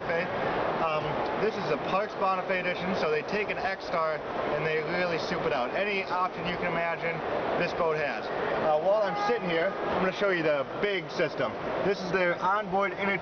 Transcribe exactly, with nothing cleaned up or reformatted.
Um, this is a Parks Bonifay edition, so they take an X-Star and they really soup it out. Any option you can imagine, this boat has. Uh, while I'm sitting here, I'm going to show you the big system. This is their onboard inner